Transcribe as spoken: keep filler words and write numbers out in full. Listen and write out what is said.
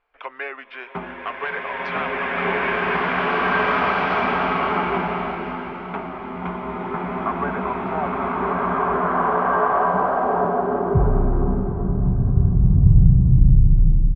Come Mary J, I'm ready on time.